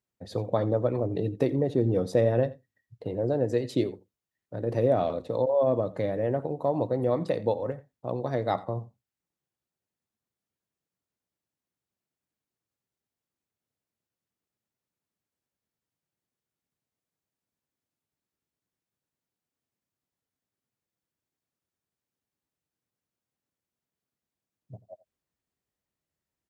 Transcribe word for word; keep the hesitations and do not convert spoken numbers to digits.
Xung quanh nó vẫn còn yên tĩnh, nó chưa nhiều xe đấy, thì nó rất là dễ chịu. Và tôi thấy ở chỗ bờ kè đấy nó cũng có một cái nhóm chạy bộ đấy, ông có hay gặp không?